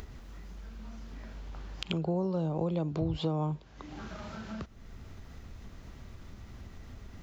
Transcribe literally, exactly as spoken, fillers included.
голая оля бузова